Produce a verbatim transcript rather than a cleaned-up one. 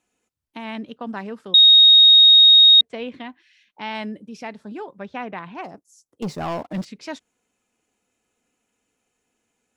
En ik kwam daar heel veel tegen. En die zeiden van, joh, wat jij daar hebt, is wel een succes.